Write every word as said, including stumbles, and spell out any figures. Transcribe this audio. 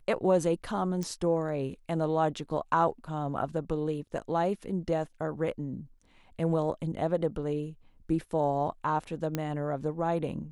It was a common story and the logical outcome of the belief that life and death are written and will inevitably befall after the manner of the writing.